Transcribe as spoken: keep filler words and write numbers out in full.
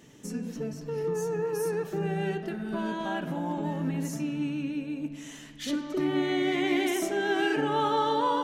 Ce fait par vos merci, je te